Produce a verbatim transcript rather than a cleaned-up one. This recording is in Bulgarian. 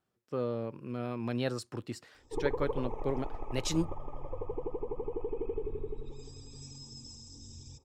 а, маниер за спортист. С човек, който на първо... Не, че...